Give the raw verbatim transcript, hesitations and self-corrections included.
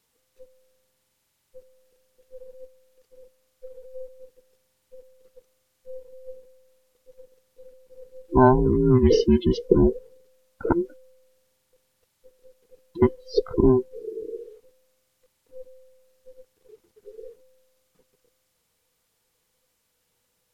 Oh, this is just good. That's cool.